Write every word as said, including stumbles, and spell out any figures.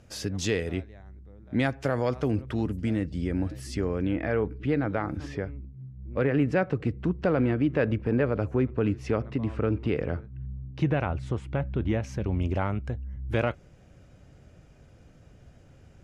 Seggeri mi ha travolto un turbine di emozioni, ero piena d'ansia. Ho realizzato che tutta la mia vita dipendeva da quei poliziotti di frontiera. Chi darà il sospetto di essere un migrante verrà